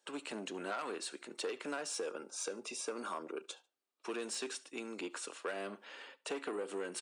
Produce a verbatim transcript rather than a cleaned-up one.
What we can do now is we can take an i seven seventy-seven hundred, put in sixteen gigs of RAM, take a reference